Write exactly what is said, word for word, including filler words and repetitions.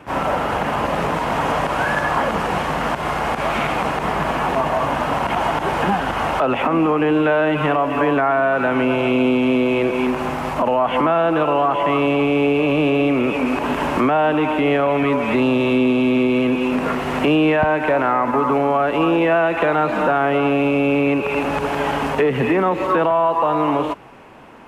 الحمد لله رب العالمين الرحمن الرحيم مالك يوم الدين إياك نعبد وإياك نستعين اهدنا الصراط المستقيم